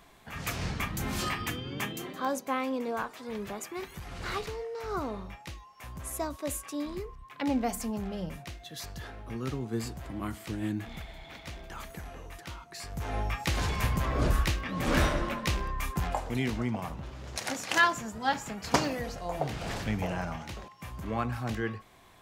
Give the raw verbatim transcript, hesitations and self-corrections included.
How's buying a new outfit an investment? I don't know. Self-esteem? I'm investing in me. Just a little visit from our friend, Doctor Botox. We need a remodel. This house is less than two years old. Maybe an add-on. one hundred